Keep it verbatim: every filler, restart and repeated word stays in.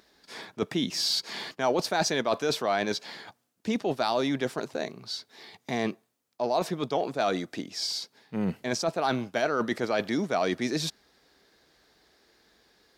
the peace. Now, what's fascinating about this, Ryan, is people value different things. And a lot of people don't value peace. Mm. And it's not that I'm better because I do value peace. It's just